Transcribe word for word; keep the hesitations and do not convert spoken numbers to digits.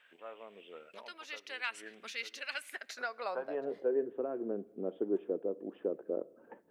Uważam, że... No to może jeszcze raz, pewien, może jeszcze raz zacznę oglądać. Pewien, pewien fragment naszego świata, półświadka,